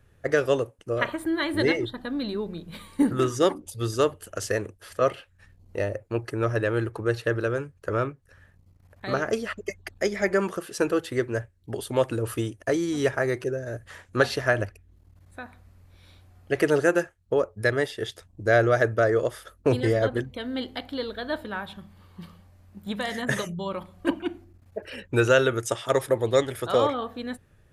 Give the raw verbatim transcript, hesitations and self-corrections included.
حاجة غلط، اللي هو هاحس إن أنا عايزة أنام ليه؟ مش هاكمّل يومي. بالضبط، بالضبط. أصل يعني الفطار يعني ممكن الواحد يعمل له كوباية شاي بلبن تمام، مع حلو. أي حاجة ك أي حاجة جنبه خفيف ساندوتش جبنة، بقسماط لو في، صح، أي حاجة كده صح، مشّي حالك. صح. لكن الغدا هو ده ماشي قشطة، ده الواحد بقى يُقف في ناس بقى ويعمل. بتكمّل أكل الغدا في العشا، دي بقى ناس جبارة. ده زي اللي بتسحّره في رمضان الفطار. آه، في ناس